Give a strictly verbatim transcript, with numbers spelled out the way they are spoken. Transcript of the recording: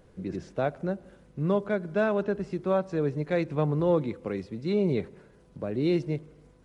бестактно, но когда вот эта ситуация возникает во многих произведениях, болезни,